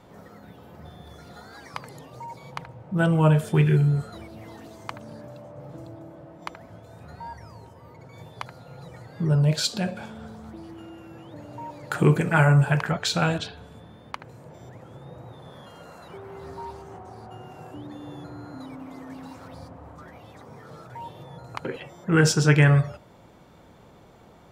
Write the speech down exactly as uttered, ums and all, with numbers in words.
Then what if we do... the next step? Coke and iron hydroxide. Okay, this is again